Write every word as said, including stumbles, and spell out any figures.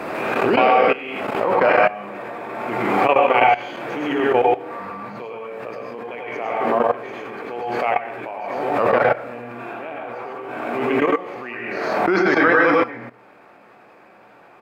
Really? Okay. We can color match two-year gold, so that it doesn't look like it's aftermarket. It's as close factory as possible. Okay. And yeah, we've been doing it for three years. This is a great